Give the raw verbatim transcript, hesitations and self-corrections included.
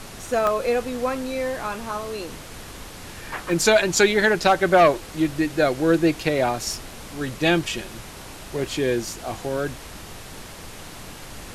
So it'll be one year on Halloween. And so and so you're here to talk about you did the Worthy Chaos Redemption, which is a horde